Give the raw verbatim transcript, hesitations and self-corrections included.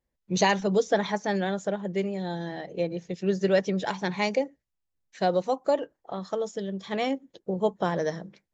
مش عارفة. بص أنا حاسة إن أنا صراحة الدنيا يعني في الفلوس دلوقتي مش أحسن حاجة، فبفكر أخلص الامتحانات وهوب على دهب.